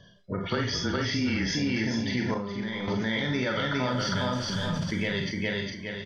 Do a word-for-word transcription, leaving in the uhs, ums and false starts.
Replace the T's in T-Bone name with any other consonant to get it, to get it, to get it.